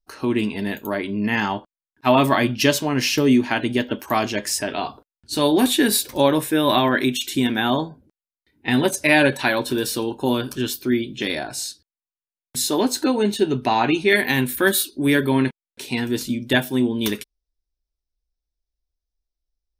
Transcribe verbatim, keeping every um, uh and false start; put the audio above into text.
coding in it right now. However, I just want to show you how to get the project set up. So let's just autofill our H T M L and let's add a title to this. So we'll call it just three J S. So let's go into the body here, and first we are going to canvas. You definitely will need a